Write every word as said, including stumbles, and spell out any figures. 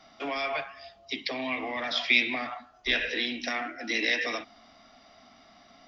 Então agora as firmas, dia trinta, direto da